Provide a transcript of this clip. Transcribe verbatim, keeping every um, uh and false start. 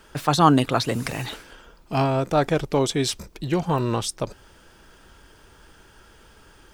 leffassa on Niklas Lindgren? Tämä kertoo siis Johannasta,